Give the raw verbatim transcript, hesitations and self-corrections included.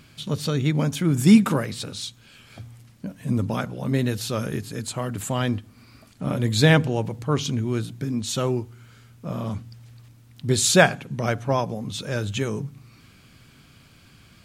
So let's say he went through the graces in the Bible. I mean, it's uh, it's it's hard to find uh, an example of a person who has been so uh, beset by problems as Job.